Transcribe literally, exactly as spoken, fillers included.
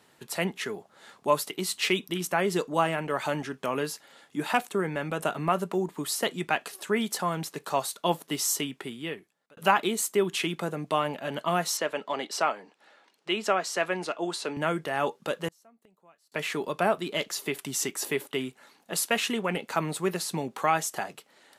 potential. Whilst it is cheap these days at way under one hundred dollars, you have to remember that a motherboard will set you back three times the cost of this C P U. But that is still cheaper than buying an i seven on its own. These i sevens are awesome, no doubt, but there's something quite special about the X fifty-six fifty, especially when it comes with a small price tag.